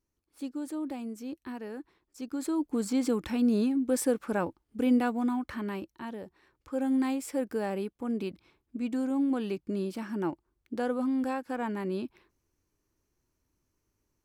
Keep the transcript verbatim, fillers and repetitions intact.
जिगुजौ दाइनजि आरो जिगुजौ गुजि जौथाइनि बोसोरफोराव बृन्दाबनाव थानाय आरो फोरोंनाय सोरगोआरि पन्डित विदुरुं मल्लिकनि जाहोनाव दरभंगा घरानानि